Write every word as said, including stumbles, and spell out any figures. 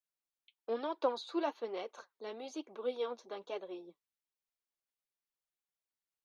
On entend sous la fenêtre la musique bruyante d'un quadrille.